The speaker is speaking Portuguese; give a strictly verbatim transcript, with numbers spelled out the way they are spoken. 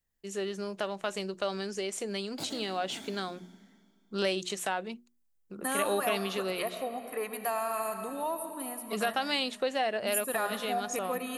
Eles eles não estavam fazendo, pelo menos esse, nenhum tinha, eu acho que não. Leite, sabe? Cre- Ou Não, é, creme de o- é leite. com o creme da, do ovo mesmo, né? Exatamente, pois era, era com a Misturado com gema o só. pecorino.